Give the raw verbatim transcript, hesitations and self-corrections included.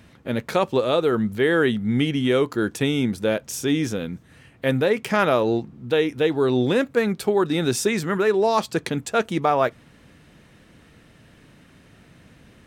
and a couple of other very mediocre teams that season. And they kind of they they were limping toward the end of the season. Remember, they lost to Kentucky by like